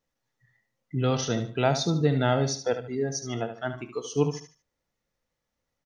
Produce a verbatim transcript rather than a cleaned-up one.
Los reemplazos de naves perdidas en el Atlántico Sur.